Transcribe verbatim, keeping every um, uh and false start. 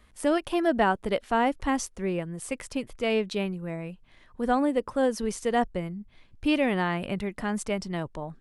So it came about that at five past three on the sixteenth day of January, with only the clothes we stood up in, Peter and I entered Constantinople.